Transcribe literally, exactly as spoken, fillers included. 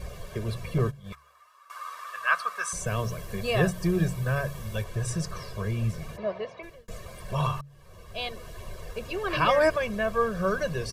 It was pure evil. And that's what this sounds like. Dude. Yeah. This dude is not, like, this is crazy. No, this dude is... Wow. And if you want to How hear... have I never heard of this